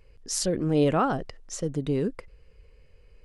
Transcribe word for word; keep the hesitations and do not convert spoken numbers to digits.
"Certainly it ought," said the Duke.